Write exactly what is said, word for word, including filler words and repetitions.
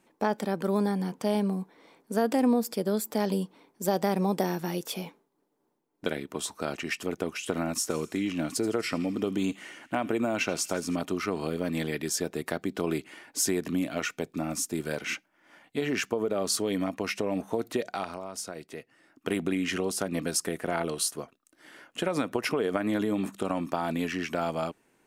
Pátra Bruna na tému Zadarmo ste dostali, zadarmo dávajte. Drahí poslucháči, štvrtok štrnásteho týždňa v cezročnom období nám prináša stať z Matúšovho evanjelia desiatej kapitoly siedmy až pätnásty verš. Ježiš povedal svojim apoštolom: Choďte a hlásajte, priblížilo sa nebeské kráľovstvo. Včera sme počuli evanjelium, v ktorom Pán Ježiš dáva